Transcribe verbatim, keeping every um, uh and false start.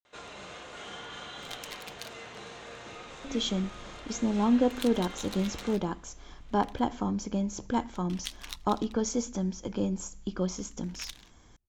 Competition is no longer products against products, but platforms against platforms or ecosystems against ecosystems.